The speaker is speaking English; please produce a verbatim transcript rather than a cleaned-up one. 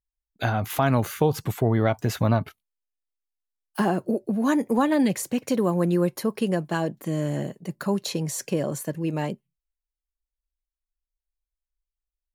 uh, final thoughts before we wrap this one up? Uh, one one unexpected one, when you were talking about the the coaching skills that we might